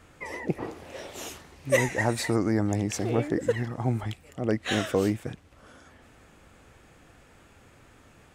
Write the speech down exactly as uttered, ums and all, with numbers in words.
You look absolutely amazing. Look at you. Oh my god, I can't believe it.